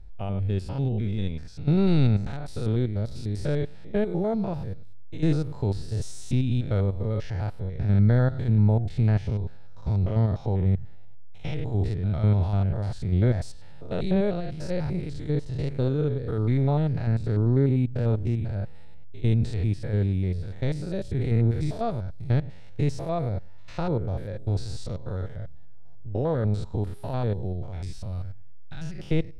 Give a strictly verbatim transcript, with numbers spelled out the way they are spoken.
of his humble beginnings. Mm, absolutely, absolutely. So, you know, Warren Buffett is, of course, the C E O of Berkshire Hathaway, an American multinational conglomerate holding headquartered in Omaha, Nebraska, U S. But, you know, like I said, I think it's good to take a little bit of a rewind and to really delve deeper into his early years. Okay, so let's begin with his father. You know? His father, Howard Buffett, was a stockbroker. Warren was called Fireball by his father. As a kid,